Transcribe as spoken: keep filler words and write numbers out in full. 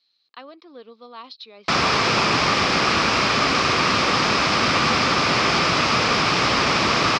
I went to Little the last year I